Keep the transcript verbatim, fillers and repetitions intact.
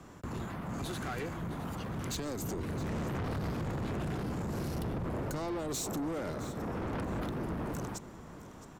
Posso Sky? Certo. Colors to Wear.